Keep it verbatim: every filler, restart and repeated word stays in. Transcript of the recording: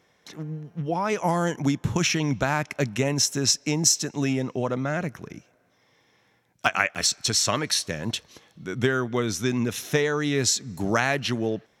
why aren't we pushing back against this instantly and automatically? I, I, to some extent, there was the nefarious gradual